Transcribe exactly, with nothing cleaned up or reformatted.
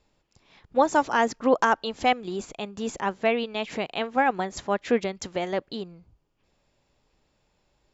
Most of us grew up in families, and these are very natural environments for children to develop in.